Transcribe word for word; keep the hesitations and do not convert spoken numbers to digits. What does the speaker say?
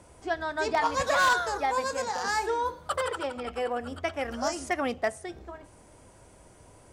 Yo no, no, sí, ya, mira, ya, ya me siento súper bien. Mira qué bonita, qué hermosa, ay, qué bonita soy, qué bonita.